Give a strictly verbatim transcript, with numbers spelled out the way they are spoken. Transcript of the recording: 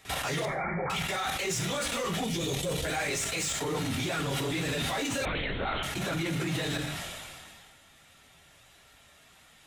Botica es nuestro orgullo, doctor Peláez es colombiano, proviene del país de la belleza y también brilla en la...